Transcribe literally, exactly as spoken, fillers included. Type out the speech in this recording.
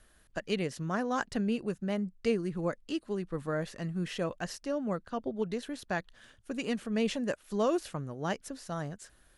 But it is my lot to meet with men daily who are equally perverse and who show a still more culpable disrespect for the information that flows from the lights of science.